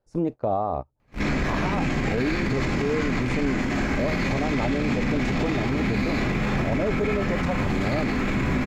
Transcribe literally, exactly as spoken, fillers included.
습니까? 다 개인 됐든 무슨 어, 권한 남용이 됐든 직권 남용이 됐든 언어의 흐름을 쫓아가면